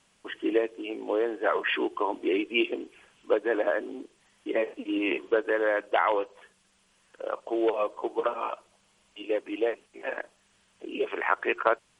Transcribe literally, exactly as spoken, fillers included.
مشكلاتهم وينزع شوكهم بأيديهم بدل أن يأتي بدل دعوة قوى كبرى إلى بلادنا. هي في الحقيقة